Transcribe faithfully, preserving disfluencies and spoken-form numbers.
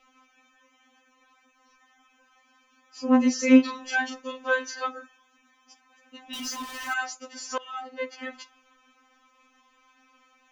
So when they say don't judge a book by its cover, it means only ask that the soul out of it.